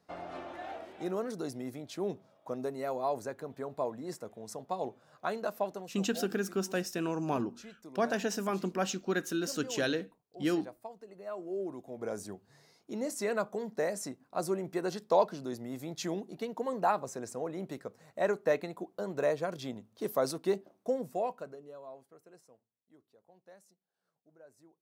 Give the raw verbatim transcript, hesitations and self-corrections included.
E no ano de dois mil e vinte e um, quando Daniel Alves é campeão paulista cu São Paulo, ainda faltă un... Și încep să crezi că ăsta este normalul. Poate așa se va întâmpla și cu rețelele sociale. Eu... Ou seja, falta ele ganhar o ouro com o Brasil. E nesse ano acontece as Olimpíadas de Tóquio de dois mil e vinte e um e quem comandava a seleção olímpica era o técnico André Jardine, que faz o quê? Convoca Daniel Alves para a seleção. E o que acontece? O Brasil